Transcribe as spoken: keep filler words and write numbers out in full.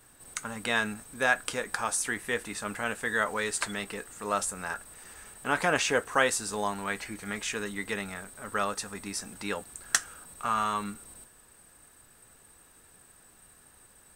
And again, that kit costs three hundred fifty dollars, so I'm trying to figure out ways to make it for less than that. And I'll kind of share prices along the way too to make sure that you're getting a, a relatively decent deal. Um,